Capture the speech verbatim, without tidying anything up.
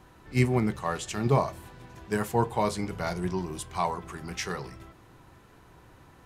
even when the car is turned off, therefore causing the battery to lose power prematurely.